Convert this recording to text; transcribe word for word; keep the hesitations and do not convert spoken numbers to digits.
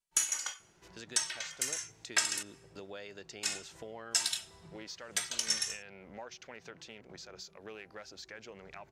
It's a good testament to the way the team was formed. We started the team in March twenty thirteen. We set a really aggressive schedule, and then we out